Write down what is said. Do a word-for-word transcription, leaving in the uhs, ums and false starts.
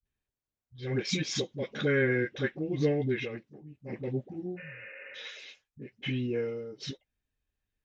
Disons, les Suisses sont pas très, très causants déjà, ils, ils parlent pas beaucoup. Et puis, euh,